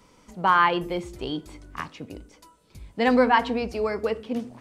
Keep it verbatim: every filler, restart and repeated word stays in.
by this date attribute. The number of attributes you work with can